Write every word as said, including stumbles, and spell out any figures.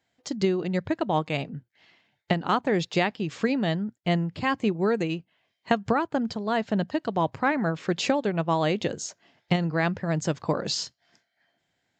to do in your pickleball game. And authors Jackie Freeman and Kathy Worthy have brought them to life in a pickleball primer for children of all ages, and grandparents, of course.